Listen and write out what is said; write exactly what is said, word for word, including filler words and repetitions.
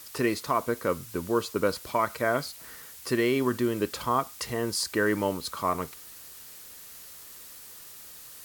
today's topic of the Worst, the Best podcast. Today we're doing the top ten scary moments caught on